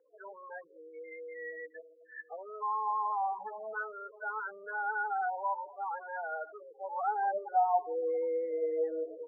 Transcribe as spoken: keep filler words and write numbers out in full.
مجيد اللهم انفعنا وارفعنا بالقرآن العظيم